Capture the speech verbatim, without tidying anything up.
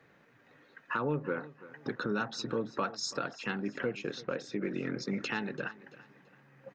However, the collapsible butt stock can be purchased by civilians in Canada.